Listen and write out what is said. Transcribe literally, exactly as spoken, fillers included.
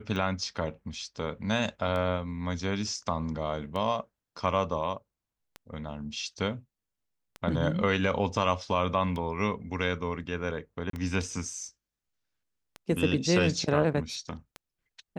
plan çıkartmıştı. Ne e, Macaristan galiba Karadağ önermişti. Hı Hani hı. öyle o taraflardan doğru buraya doğru gelerek böyle vizesiz bir Gezebileceği şey ülkeler, evet. çıkartmıştı.